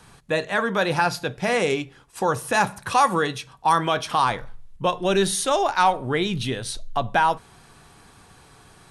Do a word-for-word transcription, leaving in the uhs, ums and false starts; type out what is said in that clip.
that everybody has to pay for theft coverage are much higher. But what is so outrageous about